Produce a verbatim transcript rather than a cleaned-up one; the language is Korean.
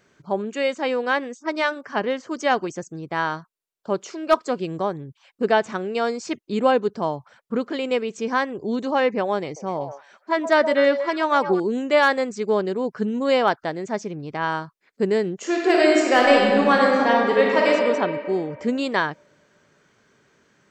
범죄에 사용한 사냥칼을 소지하고 있었습니다. 더 충격적인 건 그가 작년 십일월부터 브루클린에 위치한 우드헐 병원에서 환자들을 환영하고 응대하는 직원으로 근무해왔다는 사실입니다. 그는 출퇴근 시간에 이동하는 사람들을 타겟으로 삼고 등이나